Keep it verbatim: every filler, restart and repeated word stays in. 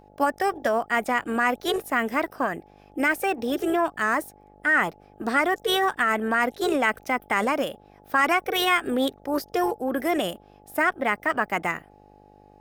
ᱯᱚᱛᱚᱵ ᱫᱚ ᱟᱡᱟᱜ ᱢᱟᱨᱠᱤᱱ ᱥᱟᱸᱜᱷᱟᱨ ᱠᱷᱚᱱ ᱱᱟᱥᱮ ᱰᱷᱤᱨ ᱧᱚᱜ ᱟᱸᱥ ᱟᱨ ᱵᱷᱟᱨᱚᱛᱤᱭᱚ ᱟᱨ ᱢᱟᱨᱠᱤᱱ ᱞᱟᱠᱪᱟᱨ ᱛᱟᱞᱟᱨᱮ ᱯᱷᱟᱨᱟᱠ ᱨᱮᱭᱟᱜ ᱢᱤᱫ ᱯᱩᱥᱴᱟᱹᱣ ᱩᱨᱜᱟᱹᱱᱮ ᱥᱟᱵ ᱨᱟᱠᱟᱵ ᱟᱠᱟᱫᱟ ᱾